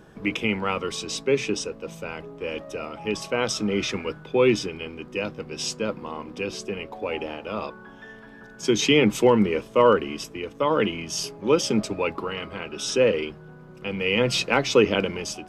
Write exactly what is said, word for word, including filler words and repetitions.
became rather suspicious at the fact that uh, his fascination with poison and the death of his stepmom just didn't quite add up. So she informed the authorities. The authorities listened to what Graham had to say, and they actually had him instituted